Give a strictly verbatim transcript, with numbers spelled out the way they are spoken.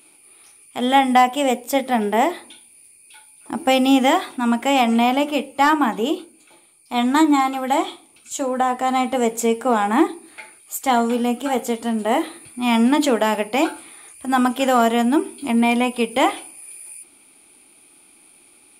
എല്ലാം ഉണ്ടാക്കി വെച്ചിട്ടുണ്ട്. അപ്പോൾ ഇനി ഇത് നമുക്ക് എണ്ണയിലേക്ക് ഇട്ടാൽ മതി. എണ്ണ ഞാനിവിടെ ചൂടാക്കാനായിട്ട് വെച്ചേക്കുവാണ്. സ്റ്റൗവിലേക്ക് വെച്ചിട്ടുണ്ട്. എണ്ണ ചൂടാകട്ടെ. അപ്പം നമുക്കിത് ഓരോന്നും എണ്ണയിലേക്കിട്ട്